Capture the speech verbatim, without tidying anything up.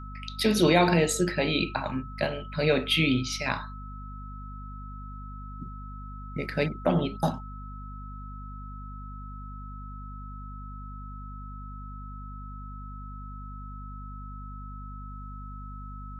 就主要可以是可以嗯跟朋友聚一下，也可以动一动。